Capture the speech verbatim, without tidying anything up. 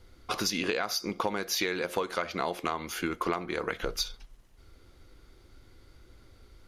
machte sie ihre ersten kommerziell erfolgreichen Aufnahmen für Columbia Records.